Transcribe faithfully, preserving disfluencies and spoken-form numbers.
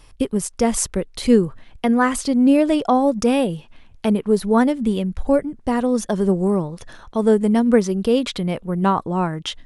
It was desperate too, and lasted nearly all day, and it was one of the important battles of the world, although the numbers engaged in it were not large.